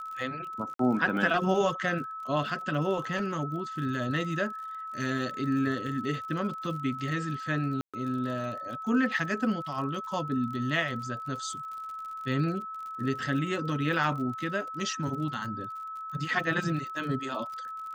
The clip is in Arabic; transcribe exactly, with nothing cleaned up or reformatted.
فاهمني؟ مفهوم حتى تمام. لو هو كان اه حتى لو هو كان موجود في النادي ده، آه ال... الاهتمام الطبي، الجهاز الفني، ال... كل الحاجات المتعلقة بال... باللاعب ذات نفسه، فاهمني؟ اللي تخليه يقدر يلعب وكده مش موجود عندنا. فدي حاجة لازم نهتم بيها أكتر.